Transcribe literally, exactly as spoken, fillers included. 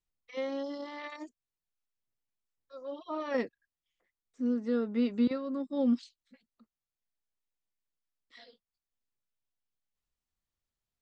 えー、すごい。通常、美、美容の方も。